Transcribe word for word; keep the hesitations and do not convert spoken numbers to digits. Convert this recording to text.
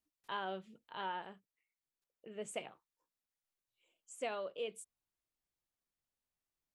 of uh, the sale. So it's